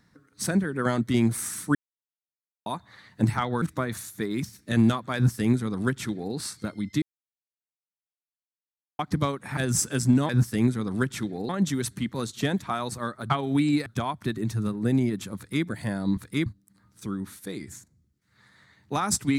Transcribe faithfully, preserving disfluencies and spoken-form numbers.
centered around being free from law and how we're by faith and not by the things or the rituals that we do. Talked about as, as not the things or the ritual. Non-Jewish people as Gentiles are how we adopted into the lineage of Abraham through faith. Last week,